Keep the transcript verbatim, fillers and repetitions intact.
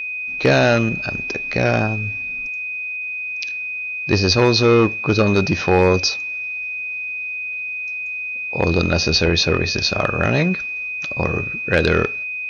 can and the can. This is also good on the default. All the necessary services are running, or rather